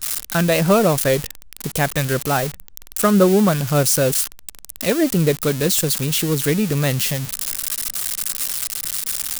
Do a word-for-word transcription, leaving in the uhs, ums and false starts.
"And I heard of it," the captain replied, "from the woman herself. Everything that could distress me she was ready to mention."